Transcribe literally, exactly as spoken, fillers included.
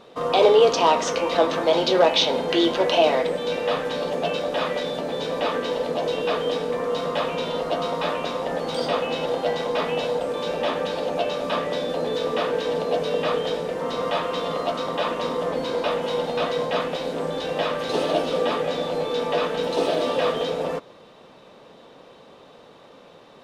Enemy attacks can come from any direction. Be prepared.